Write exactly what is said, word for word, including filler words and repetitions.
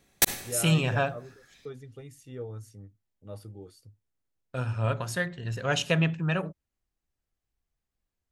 E Sim, aí aham. acaba que essas coisas influenciam, assim, o nosso gosto. Aham, com certeza. Eu acho que a minha primeira